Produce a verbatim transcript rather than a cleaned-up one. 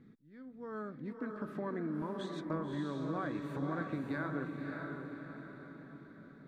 You were, you've been performing most of your life, from what I can gather.